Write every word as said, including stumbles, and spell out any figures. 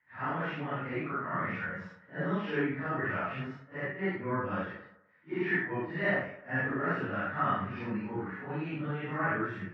how much you want to pay for car insurance, and they'll show you coverage options that fit your budget. Get your quote today at Progressive dot com to join the over twenty-eight million drivers who